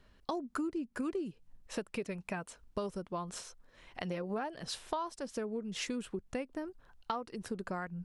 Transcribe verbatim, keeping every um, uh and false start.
"Oh, goody, goody," said Kit and Kat, both at once, and they ran as fast as their wooden shoes would take them out into the garden.